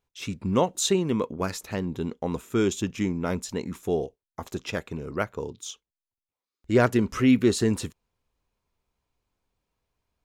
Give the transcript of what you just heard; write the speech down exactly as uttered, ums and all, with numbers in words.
She'd not seen him at West Hendon on the first of June nineteen eighty-four after checking her records. He had in previous interviews